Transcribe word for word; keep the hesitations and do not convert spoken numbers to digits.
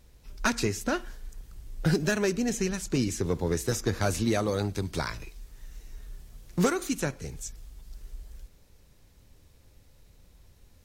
Acesta? Dar mai bine să-i las pe ei să vă povestească hazlia lor întâmplare. Vă rog, fiți atenți.